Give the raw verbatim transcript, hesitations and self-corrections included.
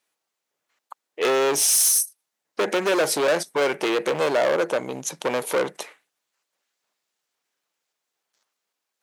Es depende de la ciudad, es fuerte, y depende de la hora también se pone fuerte.